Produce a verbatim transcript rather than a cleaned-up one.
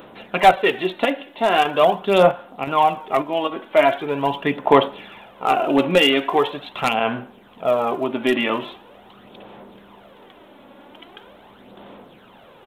like I said, just take your time. Don't, uh, I know I'm, I'm going a little bit faster than most people. Of course, uh, with me, of course, it's time uh, with the videos.